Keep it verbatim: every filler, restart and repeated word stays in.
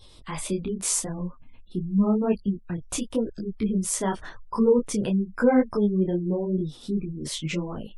As he did so, he murmured inarticulately to himself, gloating and gurgling with a lonely, hideous joy.